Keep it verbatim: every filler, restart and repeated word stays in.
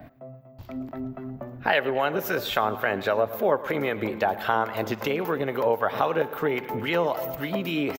Hi everyone, this is Sean Frangella for Premium Beat dot com, and today we're going to go over how to create real three D